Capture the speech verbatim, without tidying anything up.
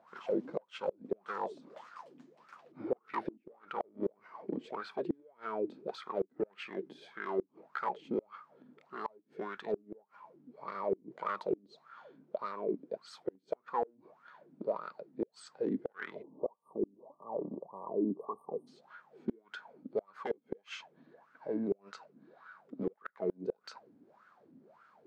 this video out, so I want you to consider live food in your wow gardens. Wow, it's physical. That is a very local wow process food for fish, and would recommend it.